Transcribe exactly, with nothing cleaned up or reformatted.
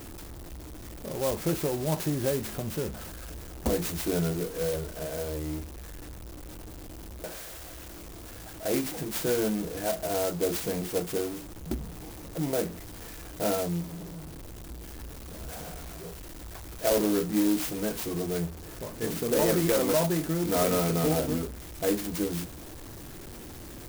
Oh, well, first of all, what is age concern? Age concern is uh, a age concern uh, does things such as make um, elder abuse and that sort of thing. What, it's a lobby, a lobby group? No, no, no. no. Age concern